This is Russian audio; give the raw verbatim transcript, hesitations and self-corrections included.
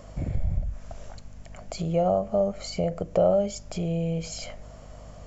дьявол всегда здесь